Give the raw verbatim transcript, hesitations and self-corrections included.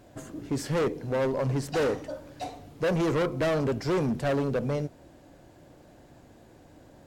his head while on his bed. Then he wrote down the dream, telling the men